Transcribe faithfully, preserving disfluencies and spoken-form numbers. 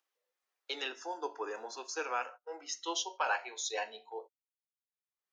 En el fondo podemos observar un vistoso paraje oceánico.